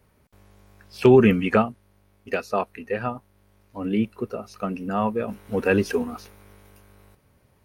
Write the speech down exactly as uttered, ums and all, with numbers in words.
Suurim viga, mida saabki teha, on liikuda Skandinaavia mudeli suunas.